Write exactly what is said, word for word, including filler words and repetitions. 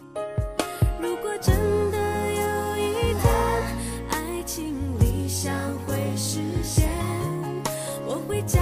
如果真的有一天爱情理想会实现，我会